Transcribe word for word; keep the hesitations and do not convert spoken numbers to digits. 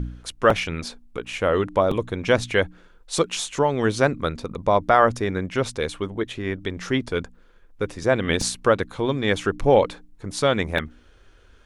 expressions, but showed, by look and gesture, such strong resentment at the barbarity and injustice with which he had been treated, that his enemies spread a calumnious report concerning him.